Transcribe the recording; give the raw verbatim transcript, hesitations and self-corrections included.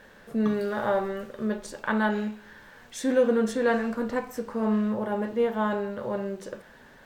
ähm, mit anderen Schülerinnen und Schülern in Kontakt zu kommen oder mit Lehrern und